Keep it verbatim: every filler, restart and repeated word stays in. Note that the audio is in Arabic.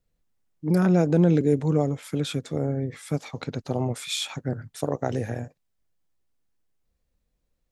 لا لا، ده انا اللي جايبه له على الفلاشة فتحه كده طالما مفيش حاجة نتفرج عليها يعني.